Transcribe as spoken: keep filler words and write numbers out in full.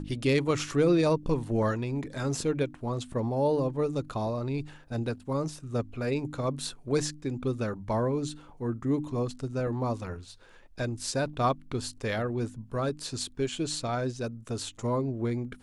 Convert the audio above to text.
He gave a shrill yelp of warning, answered at once from all over the colony, and at once the playing cubs whisked into their burrows or drew close to their mothers, and sat up to stare with bright suspicious eyes at the strong-winged